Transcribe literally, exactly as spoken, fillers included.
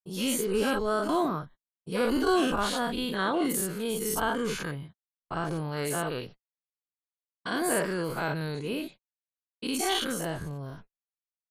Если я 연도 바람이 나올 수 바루를 바루에서의 안사루 하늘이 이자루다무와